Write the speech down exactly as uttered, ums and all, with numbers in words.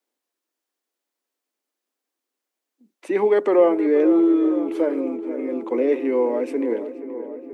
Sí jugué, pero a nivel, o sea, en, en el colegio, a ese nivel.